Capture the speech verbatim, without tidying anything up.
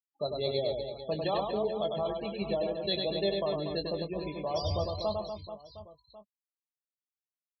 कर दिया गया है। पंजाब पुलिस अथॉरिटी की जानिब से गंदे पानी से सब्जियों की काश्त पर